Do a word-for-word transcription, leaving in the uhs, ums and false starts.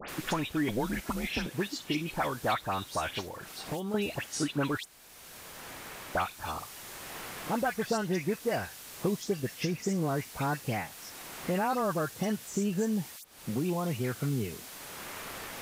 For twenty-three award information, visit j d power dot com slash awards. Only at sleep number dot com. I'm Doctor Sanjay Gupta, host of the Chasing Life podcast. In honor of our tenth season, we want to hear from you.